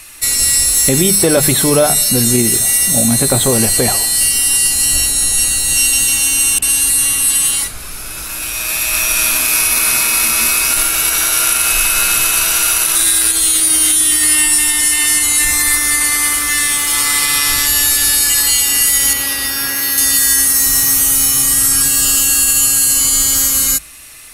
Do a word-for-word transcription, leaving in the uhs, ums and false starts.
evite la fisura del vidrio, o en este caso del espejo.